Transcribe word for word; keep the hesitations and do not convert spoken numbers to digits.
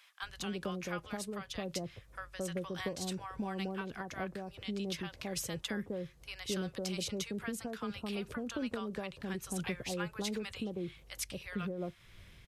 And the Donegal Travellers Project. Her visit will end tomorrow morning at Ardara Community Childcare Centre. The initial invitation to President Connolly came from Donegal County Council's Irish Language Committee. It's Cahir Luck.